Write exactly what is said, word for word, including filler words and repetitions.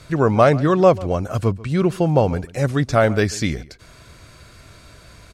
You remind your loved one of a beautiful moment every time they see it.